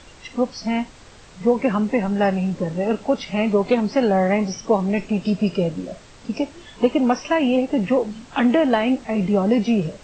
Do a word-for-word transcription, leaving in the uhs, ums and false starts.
कुछ ग्रुप्स हैं जो कि हम पे हमला नहीं कर रहे और कुछ हैं जो कि हमसे लड़ रहे हैं, जिसको हमने टीटीपी कह दिया, ठीक है। लेकिन मसला ये है कि जो अंडरलाइंग आइडियोलॉजी है